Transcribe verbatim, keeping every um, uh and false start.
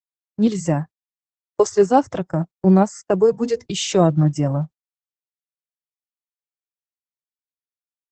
Нельзя. После завтрака у нас с тобой будет еще одно дело.